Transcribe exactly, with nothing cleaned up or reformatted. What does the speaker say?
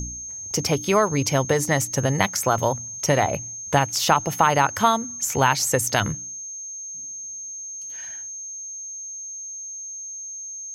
to take your retail business to the next level today. That's shopify.com slash system.